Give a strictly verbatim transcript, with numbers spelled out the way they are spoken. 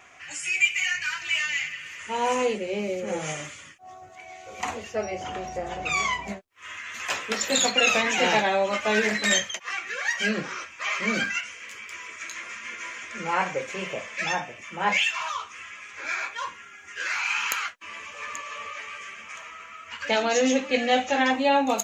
उसी ने तेरा नाम लिया है। हाय रे सब इसके चाहे इसके कपड़े पहन के करा होगा तभी इसमें हम्म हम्म मार दे ठीक है मार दे मार क्या हमारे किडनैप करा दिया होगा।